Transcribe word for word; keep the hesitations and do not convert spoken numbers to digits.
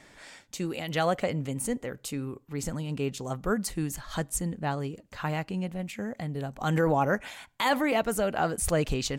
To Angelica and Vincent, they're two recently engaged lovebirds whose Hudson Valley kayaking adventure ended up underwater. Every episode of Slaycation